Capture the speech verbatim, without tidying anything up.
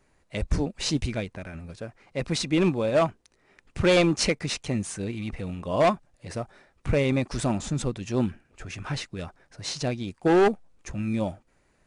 에프 씨 비가 있다라는 거죠. 에프 씨 비는 뭐예요? 프레임 체크 시퀀스 이미 배운 거. 그래서 프레임의 구성 순서도 좀 조심하시고요. 그래서 시작이 있고 종료,